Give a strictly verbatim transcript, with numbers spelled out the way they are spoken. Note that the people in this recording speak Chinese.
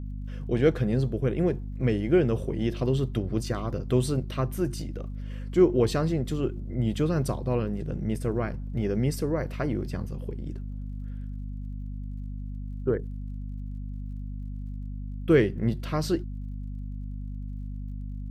我觉得肯定是不会的，因为每一个人的回忆他都是独家的，都是他自己的。就我相信，就是你就算找到了你的 mister Right， 你的 mister Right 他也有这样子的回忆的。对，对你他是